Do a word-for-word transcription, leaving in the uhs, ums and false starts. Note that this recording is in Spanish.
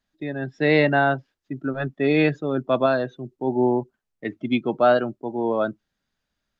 tienen cenas, simplemente eso, el papá es un poco el típico padre un poco